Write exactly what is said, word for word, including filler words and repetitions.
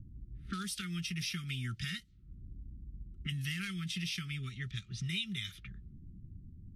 First, I want you to show me your pet, and then I want you to show me what your pet was named after.